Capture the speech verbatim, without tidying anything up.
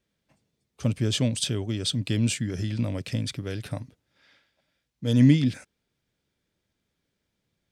konspirationsteorier, som gennemsyrer hele den amerikanske valgkamp. Men Emil,